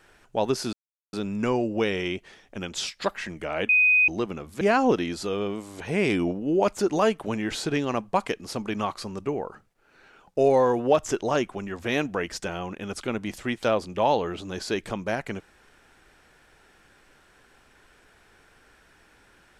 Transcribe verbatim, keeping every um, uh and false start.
While this is in no way an instruction guide, live in the realities of, hey, what's it like when you're sitting on a bucket and somebody knocks on the door? Or what's it like when your van breaks down and it's going to be three thousand dollars and they say come back in a